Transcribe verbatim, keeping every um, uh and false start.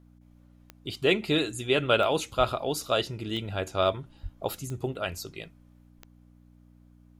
Ich denke, Sie werden bei der Aussprache ausreichend Gelegenheit haben, auf diesen Punkt einzugehen.